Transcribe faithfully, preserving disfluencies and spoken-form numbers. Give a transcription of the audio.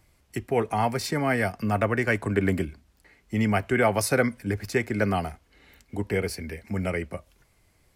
ഇപ്പോൾ ആവശ്യമായ നടപടി കൈക്കൊണ്ടില്ലെങ്കിൽ ഇനി മറ്റൊരു അവസരം ലഭിച്ചേക്കില്ലെന്നാണ് ഗുട്ടേറസിൻ്റെ മുന്നറിയിപ്പ്.